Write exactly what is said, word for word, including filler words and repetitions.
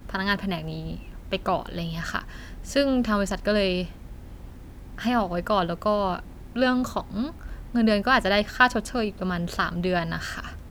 พนักงานแผนกนี้ไปก่อนอะไรเงี้ยค่ะซึ่งทางบริษัทก็เลยให้ออกไว้ก่อนแล้วก็เรื่องของเงินเดือนก็อาจจะได้ค่าชดเชยอีกประมาณสามเดือนนะคะ